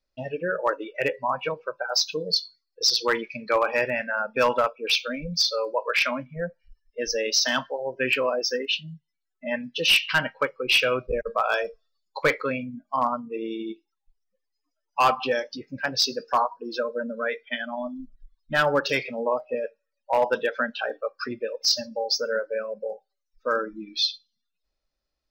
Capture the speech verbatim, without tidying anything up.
editor or the edit module for Fast Tools. This is where you can go ahead and uh, build up your screen. So what we're showing here is a sample visualization, and just kind of quickly showed there by clicking on the object. You can kind of see the properties over in the right panel, and now we're taking a look at all the different type of pre-built symbols that are available for use.